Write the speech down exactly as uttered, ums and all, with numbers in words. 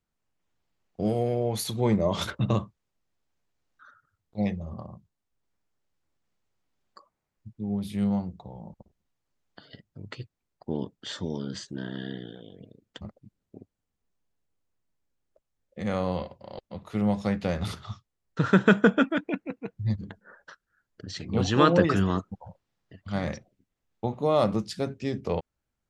おー、すごいな。すごいな。ごじゅうまんか。結構、そうですね。いやー、車買いたいな。確かに旅ごじゅうまんあっ行もいいですけたら車ど、はい。僕はどっちかっていうと、